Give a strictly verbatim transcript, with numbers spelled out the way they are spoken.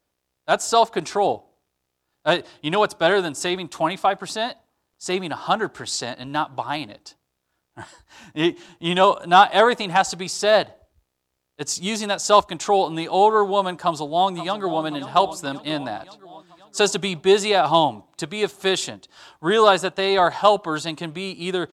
That's self-control. Uh, you know what's better than saving twenty-five percent? Saving one hundred percent and not buying it. you, you know, not everything has to be said. It's using that self-control, and the older woman comes along the younger woman and helps them in that. It says to be busy at home, to be efficient. Realize that they are helpers and can be either